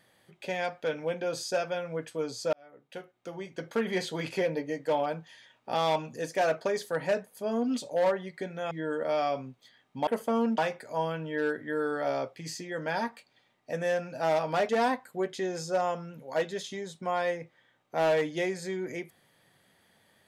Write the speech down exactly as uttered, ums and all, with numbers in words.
Camp and Windows seven, which was uh, took the week, the previous weekend to get going. Um, it's got a place for headphones, or you can uh, your um, microphone mic on your your uh, P C or Mac, and then uh, a mic jack, which is um, I just used my uh, Yaesu eight.